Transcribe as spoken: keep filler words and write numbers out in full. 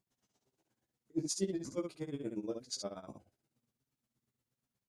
Its seat is located in Luxeuil.